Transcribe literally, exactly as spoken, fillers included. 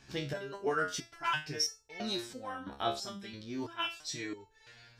I think that in order to practice any form of something, you have to